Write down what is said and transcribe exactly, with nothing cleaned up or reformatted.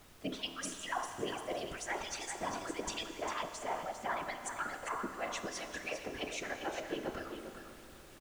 The king was so pleased that he presented his son with a tin patch set with diamonds on it, which was a great picture of a peekaboo.